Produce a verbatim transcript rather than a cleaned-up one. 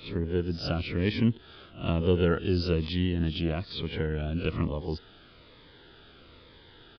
for vivid saturation, uh, though there is a G and a G X, which are uh, different levels.